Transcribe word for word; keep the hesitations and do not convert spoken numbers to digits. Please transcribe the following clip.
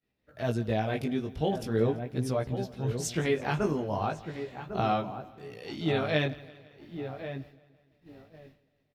As a dad, I can do the pull through, and so I can just pull straight out of the lot. Um, you know, and you know, and